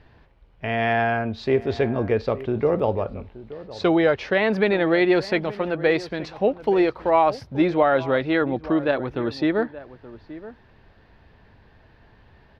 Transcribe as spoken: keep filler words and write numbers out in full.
and see if the signal gets up to the doorbell button. So we are transmitting a radio signal from the basement, hopefully across these wires right here, and we'll prove that with the receiver.